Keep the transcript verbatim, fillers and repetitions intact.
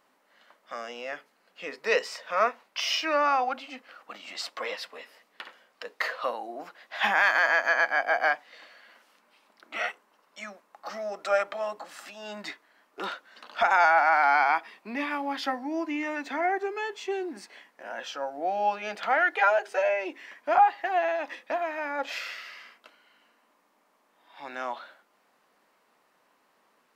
Oh, yeah? Here's this, huh? Sure, what did you, what did you spray us with? The Cove? Ha! You cruel, diabolical fiend. Ha! Now I shall rule the entire dimensions, and I shall rule the entire galaxy. Ha ha ha! Oh no.